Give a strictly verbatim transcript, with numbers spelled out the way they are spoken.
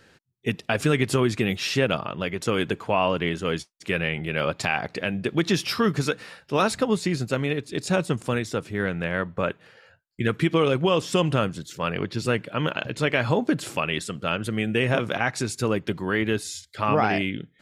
it, I feel like it's always getting shit on. Like it's always, the quality is always getting, you know, attacked, and which is true. Cause the last couple of seasons, I mean, it's, it's had some funny stuff here and there, but you know, people are like, well, sometimes it's funny, which is like, I'm, it's like, I hope it's funny sometimes. I mean, they have access to like the greatest comedy right.